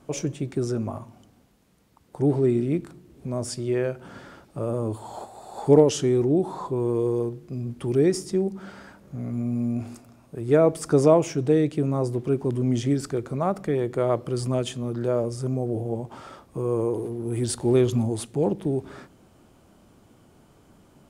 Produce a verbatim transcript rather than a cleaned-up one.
Що тільки зима. Круглий рік у нас є хороший рух туристів. Я б сказав, що деякі в нас, до прикладу, міжгірська канатка, яка призначена для зимового гірськолижного спорту,